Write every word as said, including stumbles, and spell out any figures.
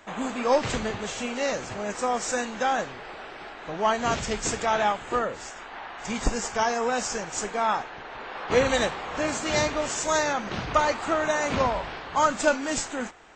who the Ultimate Machine is when it's all said and done. But why not take Sagat out first? Teach this guy a lesson, Sagat. Wait a minute. There's the angle slam by Kurt Angle onto Mister